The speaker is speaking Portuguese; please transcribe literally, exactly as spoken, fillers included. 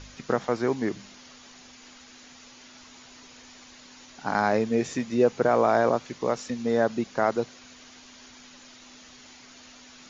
que para fazer o meu. Aí nesse dia para lá ela ficou assim meio abicada.